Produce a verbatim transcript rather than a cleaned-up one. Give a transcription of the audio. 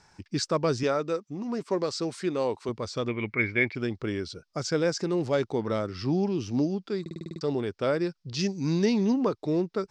está baseada numa informação final que foi passada pelo presidente da empresa. A Celesc não vai cobrar juros, multa e monetária de nenhuma conta